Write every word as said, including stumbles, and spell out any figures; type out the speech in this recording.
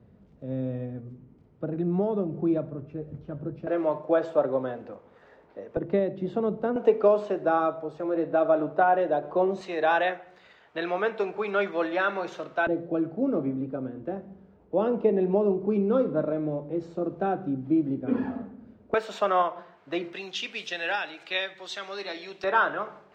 eh, per il modo in cui approcce- ci approcceremo a questo argomento, eh, perché ci sono tante cose da, possiamo dire, da valutare, da considerare nel momento in cui noi vogliamo esortare qualcuno biblicamente, o anche nel modo in cui noi verremo esortati biblicamente. Questi sono dei principi generali che possiamo dire aiuteranno